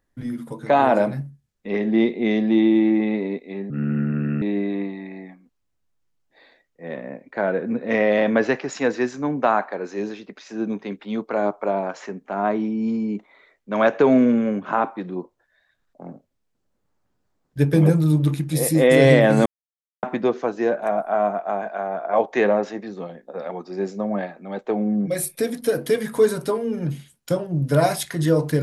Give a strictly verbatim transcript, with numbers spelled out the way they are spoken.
livro, qualquer coisa, Cara, né? ele, ele, ele, é, cara, é, mas é que assim, às vezes não dá, cara. Às vezes a gente precisa de um tempinho para para sentar e não é tão rápido. Não é, Dependendo do, do que precisa é, é, não revisar. é rápido a fazer a, a, a- a alterar as revisões. Às vezes não é, não é tão. Mas teve, ta- teve coisa tão, tão drástica de alterar.